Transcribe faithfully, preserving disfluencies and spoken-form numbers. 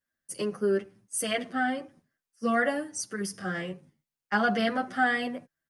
include sand pine, Florida spruce pine, Alabama pine,